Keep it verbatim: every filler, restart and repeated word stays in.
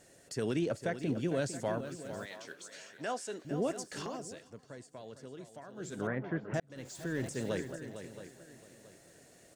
volatility affecting U S farmers and ranchers. Nelson, what's causing the price volatility farmers and ranchers have been experiencing lately?